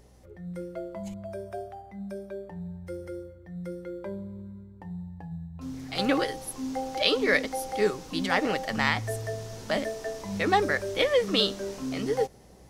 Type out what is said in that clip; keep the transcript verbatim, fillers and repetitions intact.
I know it's dangerous to be driving with a mask, but remember, this is me, and this is